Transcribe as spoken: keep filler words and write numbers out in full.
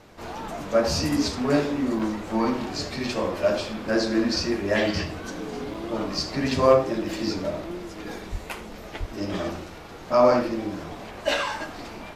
But see, it's when you go into the spiritual, that's, that's when you see reality on the spiritual and the physical. You know, how are you feeling now?